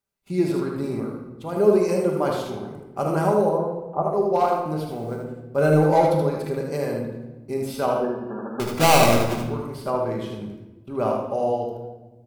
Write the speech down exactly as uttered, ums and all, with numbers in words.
He is a redeemer. So I know the end of my story. I don't know how long. I don't know why in this moment. But I know ultimately it's going to end in salvation. Because God is working salvation throughout all